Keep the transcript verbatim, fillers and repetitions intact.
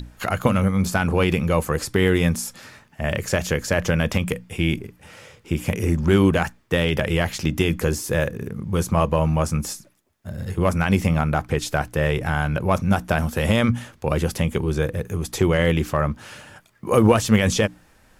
I couldn't understand why he didn't go for experience, et cetera, et cetera. And I think he he he ruled that day that he actually did, because uh, Will Smallbone wasn't uh, he wasn't anything on that pitch that day, and it wasn't not down to him, but I just think it was a, it was too early for him. I watched him against Sheffield.